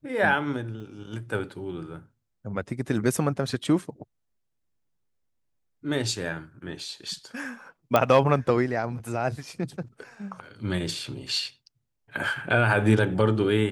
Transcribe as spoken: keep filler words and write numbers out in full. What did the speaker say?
ايه يا عم اللي انت بتقوله ده؟ لما تيجي تلبسه ما انت مش هتشوفه. ماشي يا عم، ماشي قشطة. بعد عمر طويل يا عم ما تزعلش. ماشي ماشي. انا هديلك برضو ايه